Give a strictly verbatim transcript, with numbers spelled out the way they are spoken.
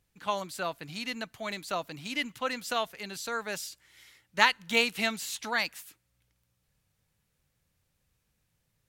call himself, and he didn't appoint himself, and he didn't put himself into service. That gave him strength.